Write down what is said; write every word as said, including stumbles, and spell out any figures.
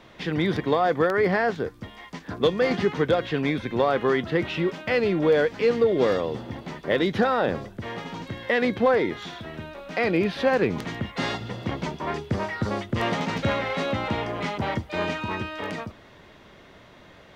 Music Library has it. The Major Production Music Library takes you anywhere in the world, anytime, any place, any setting.